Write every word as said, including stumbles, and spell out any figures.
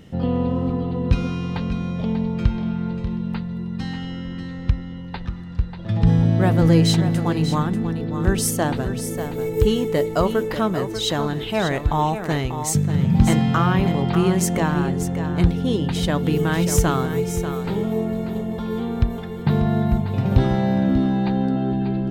Revelation twenty-one, verse seven. He that overcometh shall inherit all things, and I will be his God, and he shall be my son.